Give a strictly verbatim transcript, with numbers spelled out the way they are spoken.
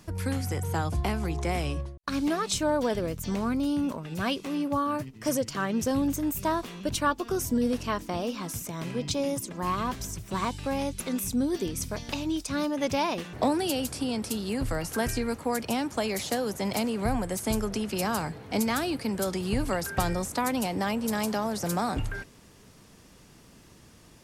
It proves itself every day. I'm not sure whether it's morning or night where you are, because of time zones and stuff, but Tropical Smoothie Cafe has sandwiches, wraps, flatbreads, and smoothies for any time of the day. Only A T and T U-verse lets you record and play your shows in any room with a single D V R. And now you can build a U-verse bundle starting at ninety-nine dollars a month.